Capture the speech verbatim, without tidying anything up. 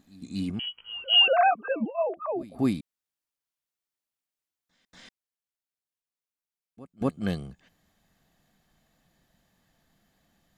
以คุยบทหนึ่ง